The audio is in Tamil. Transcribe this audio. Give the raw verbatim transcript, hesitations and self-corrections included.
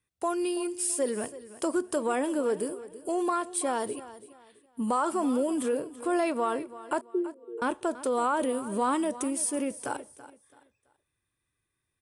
பொன்னியின் செல்வன் தொகுத்து வழங்குவது உமாச்சாரி. பாகம் மூன்று, குலைவாள். நாற்பத்தி ஆறு, வானதி சிரித்தாள்.